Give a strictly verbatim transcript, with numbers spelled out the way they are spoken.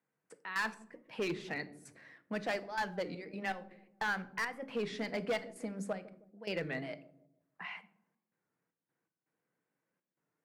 ask patients, which I love that you're, you know, um, as a patient, again, it seems like, wait a minute,